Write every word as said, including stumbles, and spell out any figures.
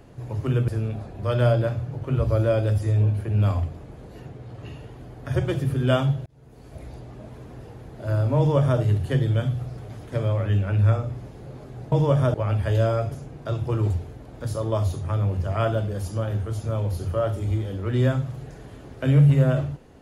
وكل بدعة ضلالة وكل ضلالة في النار. أحبتي في الله، موضوع هذه الكلمة كما أعلن عنها موضوع هذا عن حياة القلوب. أسأل الله سبحانه وتعالى بأسمائه الحسنى وصفاته العليا أن يحيي